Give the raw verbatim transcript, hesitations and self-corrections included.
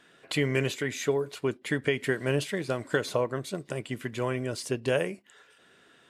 To Ministry Shorts with True Patriot Ministries. I'm Chris Holgrimson. Thank you for joining us today.